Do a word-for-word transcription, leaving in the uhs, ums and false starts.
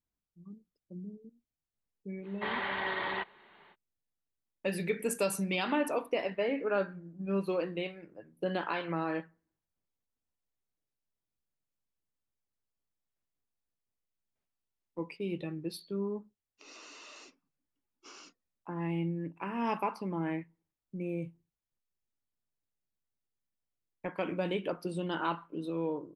Mond, Himmel, Höhle. Also gibt es das mehrmals auf der Welt oder nur so in dem Sinne einmal? Okay, dann bist du ein. Ah, warte mal. Nee. Ich habe gerade überlegt, ob du so eine Art so